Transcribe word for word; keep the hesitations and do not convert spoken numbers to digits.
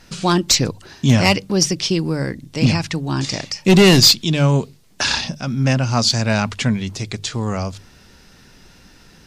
Want to. Yeah. That was the key word. They yeah. have to want it. It is. You know, Meadow House I had an opportunity to take a tour of.